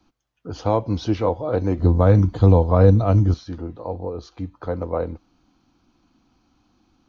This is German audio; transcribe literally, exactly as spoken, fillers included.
Es haben sich auch einige Weinkellereien angesiedelt, aber es gibt keine Wein